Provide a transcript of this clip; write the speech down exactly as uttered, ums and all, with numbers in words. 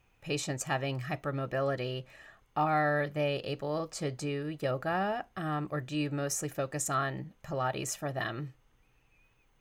patients having hypermobility, are they able to do yoga, um, or do you mostly focus on Pilates for them?